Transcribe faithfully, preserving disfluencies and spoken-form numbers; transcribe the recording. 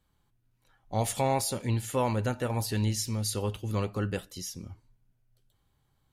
En France, une forme d'interventionnisme se retrouve dans le colbertisme.